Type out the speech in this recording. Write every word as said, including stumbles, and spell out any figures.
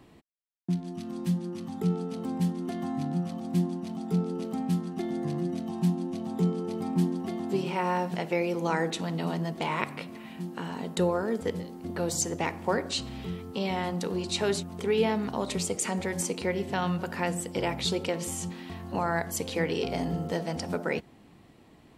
We have a very large window in the back uh, door that goes to the back porch, and we chose three M Ultra six hundred security film because it actually gives more security in the event of a break.